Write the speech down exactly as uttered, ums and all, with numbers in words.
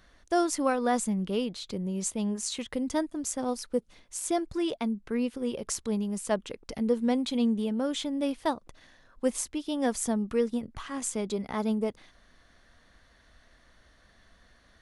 Those who are less engaged in these things should content themselves with simply and briefly explaining a subject and of mentioning the emotion they felt, with speaking of some brilliant passage and adding that